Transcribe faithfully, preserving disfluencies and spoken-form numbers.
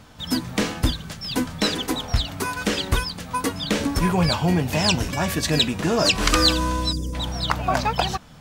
You're going to Home and Family. Life is going to be good.